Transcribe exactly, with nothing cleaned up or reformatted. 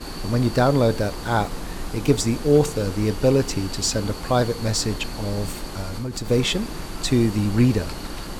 And when you download that app, it gives the author the ability to send a private message of uh, motivation to the reader.